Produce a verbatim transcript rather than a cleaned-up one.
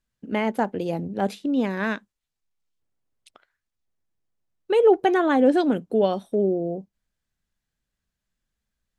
แม่จับเรียนแล้วที่เนี้ยไม่รู้เป็นอะไรรู้สึกเหมือนกลัวครู